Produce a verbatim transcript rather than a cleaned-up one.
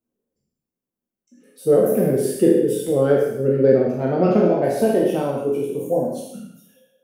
So I'm going to skip this slide, we're running late on time. I want to talk about my second challenge, which is performance.